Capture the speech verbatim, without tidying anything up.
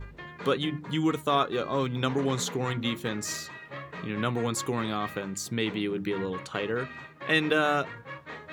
But you you would have thought, oh, number one scoring defense, you know, number one scoring offense, maybe it would be a little tighter. And uh,